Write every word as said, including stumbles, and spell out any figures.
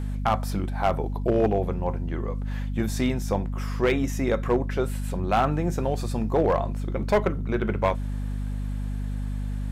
absolute havoc all over Northern Europe. You've seen some crazy approaches, some landings, and also some go-arounds. We're going to talk a little bit about